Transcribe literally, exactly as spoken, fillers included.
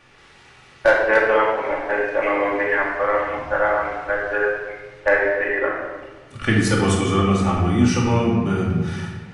خیلی سپاسگزارم از همراهی شما.